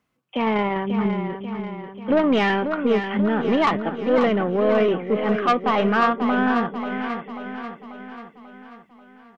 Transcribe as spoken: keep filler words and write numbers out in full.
แกมันเรื่องเนี้ยคือฉันอะไม่อยากจะพูดเลยนะเว้ยคือฉันเข้าใจมากมาก